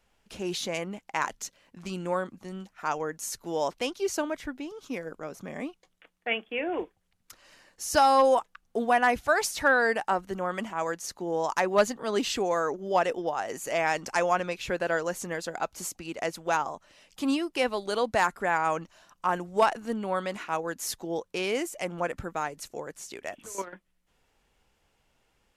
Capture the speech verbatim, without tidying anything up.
at the Norman Howard School. Thank you so much for being here, Rosemary. Thank you. So when I first heard of the Norman Howard School, I wasn't really sure what it was, and I want to make sure that our listeners are up to speed as well. Can you give a little background on what the Norman Howard School is and what it provides for its students? Sure.